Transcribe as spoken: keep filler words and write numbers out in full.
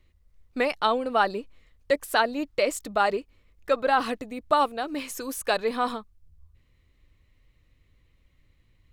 ਮੈਂ ਆਉਣ ਵਾਲੇ ਟਕਸਾਲੀ ਟੈਸਟ ਬਾਰੇ ਘਬਰਾਹਟ ਦੀ ਭਾਵਨਾ ਮਹਿਸੂਸ ਕਰ ਰਿਹਾ ਹਾਂ।